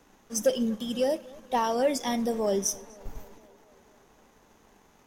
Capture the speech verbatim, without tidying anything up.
The interior, towers and the walls.